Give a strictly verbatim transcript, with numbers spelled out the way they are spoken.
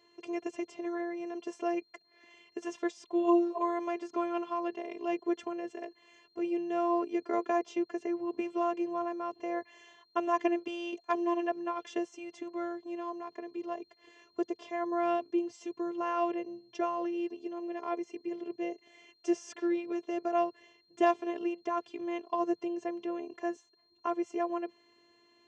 looking at this itinerary and I'm just like, is this for school or am I just going on holiday? Like, which one is it? But you know, your girl got you because I will be vlogging while I'm out there. I'm not going to be, I'm not an obnoxious YouTuber, you know, I'm not going to be like with the camera being super loud and jolly, you know, I'm going to obviously be a little bit discreet with it, but I'll definitely document all the things I'm doing because obviously I want to